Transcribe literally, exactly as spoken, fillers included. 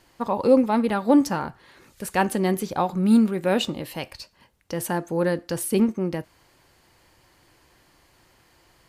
auch irgendwann wieder runter. Das Ganze nennt sich auch Mean Reversion Effekt. Deshalb wurde das Sinken der